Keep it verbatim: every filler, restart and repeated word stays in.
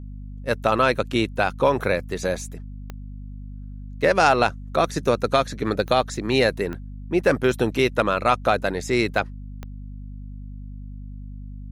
että on aika kiittää konkreettisesti. Keväällä kaksituhattakaksikymmentäkaksi mietin, miten pystyn kiittämään rakkaitani siitä,